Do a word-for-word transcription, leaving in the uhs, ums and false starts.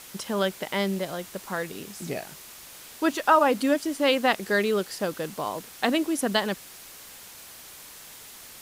until, like, the end at, like, the parties. Yeah. Which, oh, I do have to say that Gertie looks so good bald. I think we said that in a